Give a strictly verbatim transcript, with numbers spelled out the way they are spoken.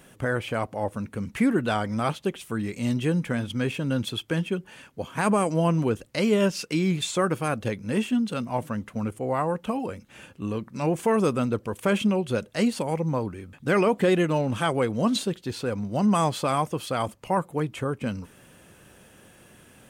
repair shop offering computer diagnostics for your engine, transmission, and suspension. Well, how about one with A S E certified technicians and offering twenty-four hour towing? Look no further than the professionals at Ace Automotive. They're located on Highway one sixty-seven, one mile south of South Parkway Church in